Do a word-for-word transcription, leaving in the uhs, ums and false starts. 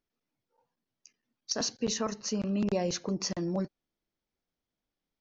Zazpi-zortzi mila hizkuntzen multzoa.